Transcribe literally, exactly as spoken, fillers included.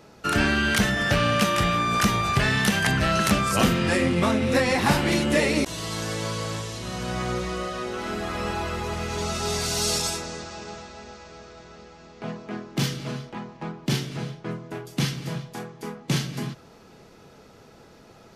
Sunday, Monday, happy day.